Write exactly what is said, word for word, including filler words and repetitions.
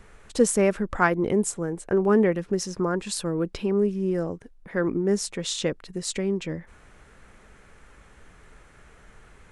to say of her pride and insolence, and wondered if Missus Montresor would tamely yield her mistress-ship to the stranger.